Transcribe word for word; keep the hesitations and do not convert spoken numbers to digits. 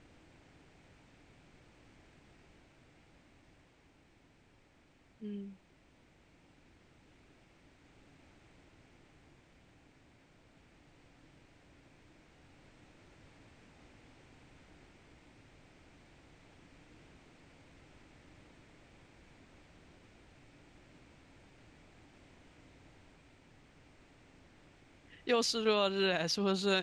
嗯。又是落日哎，是不是？